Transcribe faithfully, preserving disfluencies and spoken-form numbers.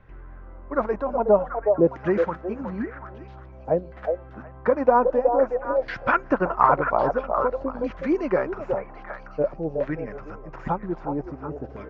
Oder vielleicht doch mal das Let's Play von Ingwie. Ein Kandidat, der etwas entspannteren Art und Weise und trotzdem nicht weniger interessant. Äh, apropos weniger interessant. Interessant wird wohl jetzt die nächste Folge.